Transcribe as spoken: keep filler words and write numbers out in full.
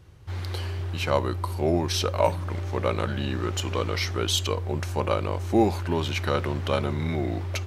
Ich habe große Achtung vor deiner Liebe zu deiner Schwester und vor deiner Furchtlosigkeit und deinem Mut.